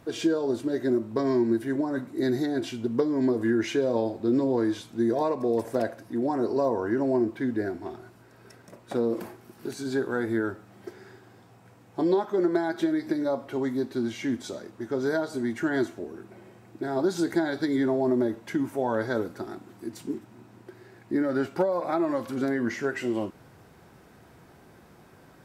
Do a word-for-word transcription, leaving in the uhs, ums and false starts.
The shell is making a boom. If you want to enhance the boom of your shell, the noise, the audible effect, you want it lower. You don't want them too damn high. So this is it right here. I'm not going to match anything up till we get to the shoot site because it has to be transported. Now this is the kind of thing you don't want to make too far ahead of time. It's, you know, there's pro. I don't know if there's any restrictions on